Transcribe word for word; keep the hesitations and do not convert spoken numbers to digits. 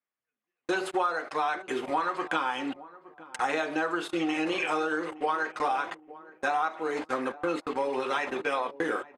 This water clock is one of a kind. I have never seen any other water clock that operates on the principle that I developed here.